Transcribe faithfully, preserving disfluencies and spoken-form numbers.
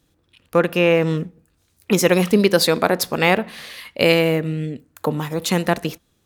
porque mm, hicieron esta invitación para exponer eh, con más de ochenta artistas